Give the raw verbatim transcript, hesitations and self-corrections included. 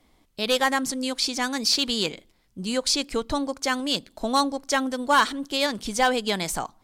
에릭 아담스 뉴욕시장은 십이일 뉴욕시 교통국장 및 공원국장 등과 함께 연 기자회견에서